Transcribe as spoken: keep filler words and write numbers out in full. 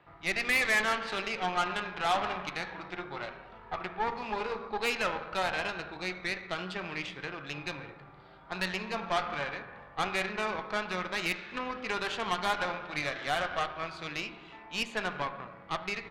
எதுவுமே வேணான்னு சொல்லி அவங்க அண்ணன் ராவணன் கிட்ட கொடுத்துட்டு போறாரு. அப்படி போகும்போது குகையில உட்காராரு. அந்த குகை பேர் பஞ்சமுனீஸ்வரர். ஒரு லிங்கம் இருக்கு. அந்த லிங்கம் பார்க்கிறாரு. அங்க இருந்த உட்கார்ந்தவர் தான் எட்நூத்தி இருபது வருஷம் மகாதவம் புரியார். யாரை பார்க்கணும்னு சொல்லி ஈசனை பார்க்கணும். அப்படி இருக்கு